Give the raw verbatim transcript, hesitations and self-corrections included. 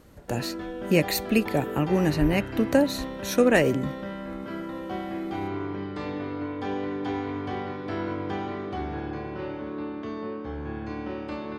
i explica algunes anècdotes sobre ell.